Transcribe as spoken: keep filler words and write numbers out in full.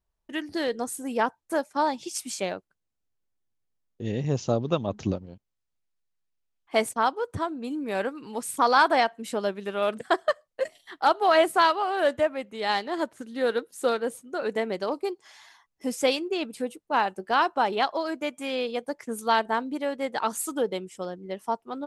sürüldü, nasıl yattı falan hiçbir şey yok. E, hesabı da mı hatırlamıyor? Hesabı tam bilmiyorum. O salağa da yatmış olabilir orada. Ama o hesabı o ödemedi yani. Hatırlıyorum. Sonrasında ödemedi. O gün Hüseyin diye bir çocuk vardı galiba. Ya o ödedi ya da kızlardan biri ödedi. Aslı da ödemiş olabilir. Fatma